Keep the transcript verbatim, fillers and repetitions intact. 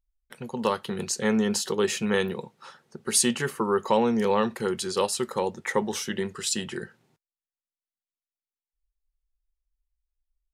technical documents, and the installation manual. The procedure for recalling the alarm codes is also called the troubleshooting procedure.